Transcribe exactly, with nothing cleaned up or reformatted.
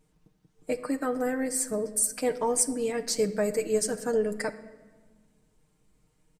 Equivalent results can also be achieved by the use of a lookup.